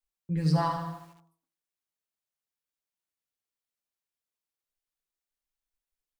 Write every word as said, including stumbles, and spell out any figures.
Güzel.